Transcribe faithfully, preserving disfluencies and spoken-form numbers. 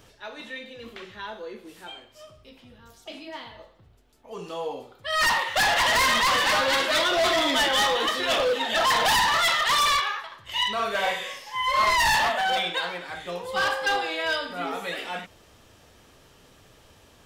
Are we drinking if we have or if we haven't? If you have. If you have. Oh no. No guys. I mean, I mean, I don't smoke. No, I mean, I